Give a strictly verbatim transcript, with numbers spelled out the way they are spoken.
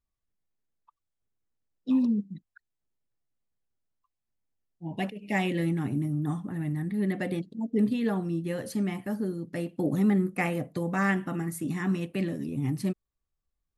อืม ออกไปไกลๆเลยหน่อยหนึ่งเนาะอะไรแบบนั้นคือในประเด็นที่ว่าพื้นที่เรามีเยอะใช่ไหมก็คือไปปลูกให้มันไกลกับตัวบ้านประมาณสี่ห้าเมตรไปเลยอย่างนั้นใช่ไหม